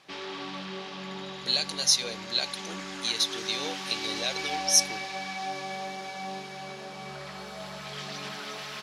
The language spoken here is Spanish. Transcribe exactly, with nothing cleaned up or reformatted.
Black nació en Blackpool y estudió en el Arnold School.